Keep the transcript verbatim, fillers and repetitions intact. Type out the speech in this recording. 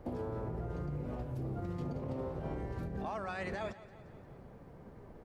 All righty, that was...